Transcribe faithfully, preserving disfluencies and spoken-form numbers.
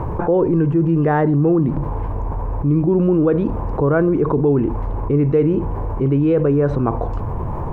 o ino jogi ngaari mawndi ni nguru mun waɗi ko ranwi e ko ɓawli ene dari ene yeeɓa yeeso makko